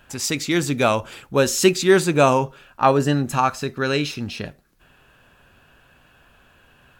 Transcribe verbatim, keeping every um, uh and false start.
to six years ago was six years ago, I was in a toxic relationship.